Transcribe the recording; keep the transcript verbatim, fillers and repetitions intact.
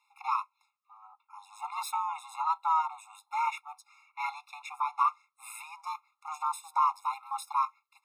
criar uh, as visualizações, os relatórios, os dashboards. É ali que a gente vai dar vida para os nossos dados, vai mostrar que